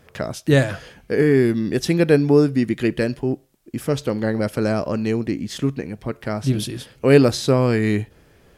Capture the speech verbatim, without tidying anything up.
cast. Ja. Øhm, jeg tænker, den måde, vi vil gribe det an på, i første omgang i hvert fald, er at nævne det i slutningen af podcasten. Lige præcis. Og ellers så, øh,